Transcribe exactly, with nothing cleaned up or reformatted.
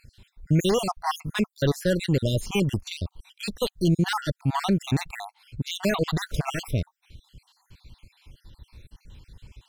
मेरे अपार्टमेंट परिसर के निवासी बच्चे एक इन्ना अपमानजनक है जिसमें उनके खिलाफ है।